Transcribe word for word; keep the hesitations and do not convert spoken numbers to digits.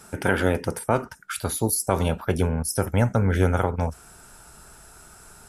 отражает тот факт, что Суд стал необходимым инструментом международного